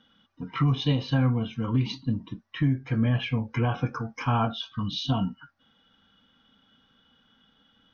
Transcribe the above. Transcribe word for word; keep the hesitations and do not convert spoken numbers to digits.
The processor was released into two commercial graphical cards from Sun.